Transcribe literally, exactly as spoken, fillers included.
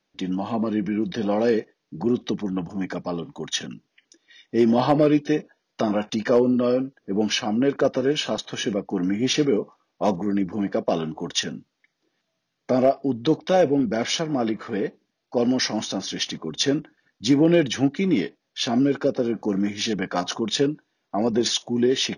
Covid nineteen মহামারীর বিরুদ্ধে লড়াইয়ে গুরুত্বপূর্ণ ভূমিকা পালন করছেন। এই মহামারীতে তাঁরা টিকা উন্নয়ন এবং সামনের কাতারের স্বাস্থ্যসেবা কর্মী হিসেবেও অগ্রণী ভূমিকা পালন করছেন। তাঁরা উদ্যোক্তা এবং ব্যবসার মালিক হয়ে কর্মসংস্থান সৃষ্টি করছেন, জীবনের ঝুঁকি নিয়ে সামনের কাতারের কর্মী হিসেবে কাজ করছেন, আমাদের স্কুলে